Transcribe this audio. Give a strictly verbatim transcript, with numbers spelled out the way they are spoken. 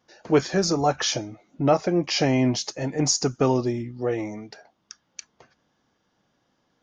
With his election, nothing changed and instability reigned.